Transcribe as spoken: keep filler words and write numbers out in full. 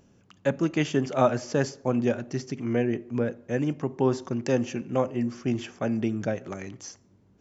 Applications are assessed on their artistic merit but any proposed content should not infringe funding guidelines